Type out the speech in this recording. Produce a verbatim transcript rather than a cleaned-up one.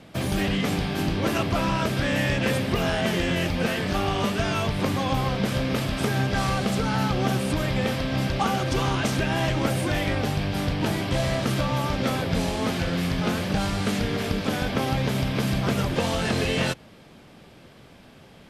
City, where the barman is playing, they called out for more. Sinatra was swinging, all across they were singing. We danced on the corner and danced through the night, and the ball in the air.